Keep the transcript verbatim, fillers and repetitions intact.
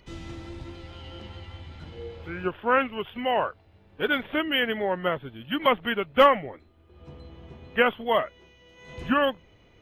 See, your friends were smart. They didn't send me any more messages. You must be the dumb one. Guess what? You're